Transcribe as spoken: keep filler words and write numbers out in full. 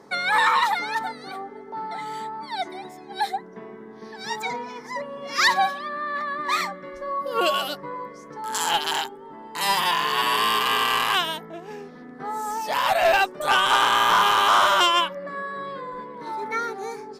사랑한다. 이르나르,